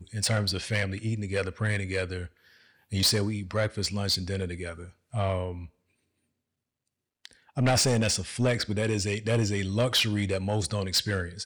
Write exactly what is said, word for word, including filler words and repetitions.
in terms of family, eating together, praying together. And you said we eat breakfast, lunch, and dinner together. Um, I'm not saying that's a flex, but that is a that is a luxury that most don't experience.